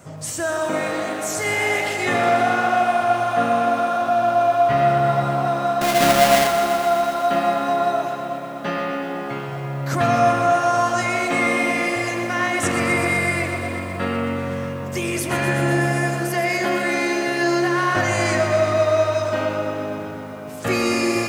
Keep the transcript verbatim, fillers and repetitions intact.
So insecure. Crawling in my skin. These wounds, they will not heal. Feel